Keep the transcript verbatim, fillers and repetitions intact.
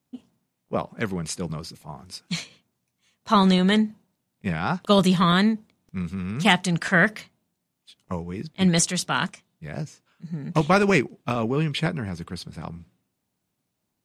Well, everyone still knows the Fonz. Paul Newman. Yeah. Goldie Hawn. Mm-hmm. Captain Kirk. Always. And Mister Spock. Yes. Mm-hmm. Oh, by the way, uh, William Shatner has a Christmas album.